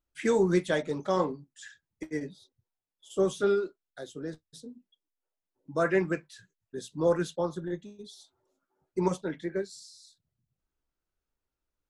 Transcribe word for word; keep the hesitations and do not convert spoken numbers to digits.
few which I can count is social isolation, burdened with this more responsibilities, emotional triggers,